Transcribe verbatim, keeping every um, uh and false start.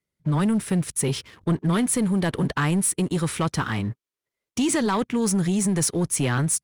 neunundfünfzig und neunzehnhunderteins in ihre Flotte ein. Diese lautlosen Riesen des Ozeans